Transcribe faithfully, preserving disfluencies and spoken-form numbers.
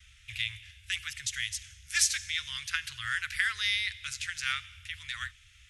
Thinking, think with constraints. This took me a long time to learn. Apparently, as it turns out, people in the art